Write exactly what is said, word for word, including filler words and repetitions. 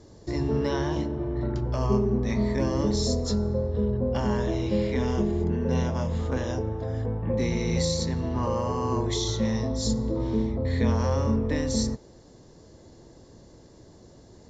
The night of the host, I have never felt these emotions. How does